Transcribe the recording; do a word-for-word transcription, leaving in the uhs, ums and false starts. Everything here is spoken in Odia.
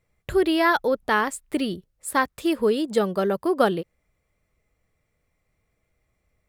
ଠୁରିଆ ଓ ତା ସ୍ତ୍ରୀ ସାଥୀ ହୋଇ ଜଙ୍ଗଲକୁ ଗଲେ ।